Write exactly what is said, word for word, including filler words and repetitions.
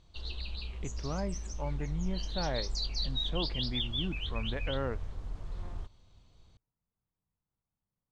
It lies on the near side and so can be viewed from the Earth.